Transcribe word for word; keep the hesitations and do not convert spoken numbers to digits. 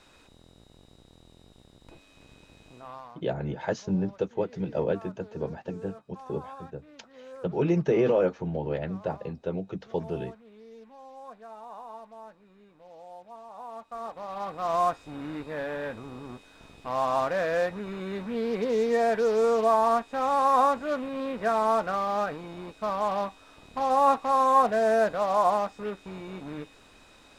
آه. يعني حاسس ان انت في وقت من الاوقات انت بتبقى محتاج ده وانت بتبقى محتاج ده. طب قول لي انت ايه رأيك في الموضوع؟ يعني انت انت ممكن تفضل ايه؟ も山にも若葉が茂るあれに見えるは茶摘みじゃないか茜出す日に